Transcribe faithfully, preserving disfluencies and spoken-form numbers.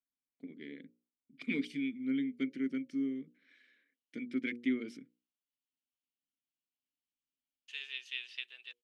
Como que, como que no le encuentro tanto, tanto atractivo a eso. Sí, sí, sí, sí, te entiendo.